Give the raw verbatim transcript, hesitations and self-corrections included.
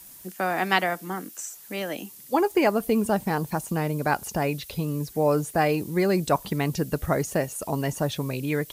for a matter of months, really. One of the other things I found fascinating about Stage Kings was they really documented the process on their social media